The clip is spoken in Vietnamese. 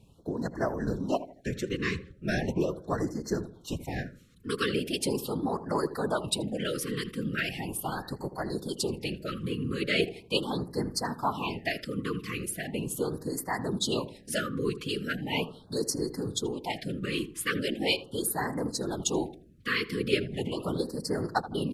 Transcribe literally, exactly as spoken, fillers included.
của nhập lậu lớn nhất từ trước đến nay mà lực lượng quản lý thị trường triệt phá. Đội quản lý thị trường số một đội cơ động chống buôn lậu gian lận thương mại hàng giả thuộc Cục Quản lý Thị trường tỉnh Quảng Ninh mới đây tiến hành kiểm tra kho hàng tại thôn Đông Thành, xã Bình Dương, thị xã Đông Triều do Bùi Thị Hoa Mai, địa chỉ thường trú tại thôn bảy, xã Nguyễn Huệ, thị xã Đông Triều làm chủ. Tại thời điểm lực lượng quản lý thị trường ập đến